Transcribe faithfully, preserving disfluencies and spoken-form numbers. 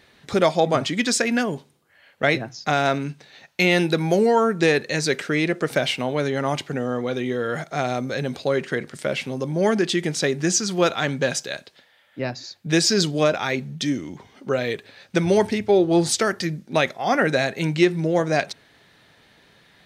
put a whole bunch. You could just say no, right? Yes. Um, and the more that as a creative professional, whether you're an entrepreneur or whether you're um, an employed creative professional, the more that you can say, this is what I'm best at. Yes. This is what I do, right? The more people will start to like honor that and give more of that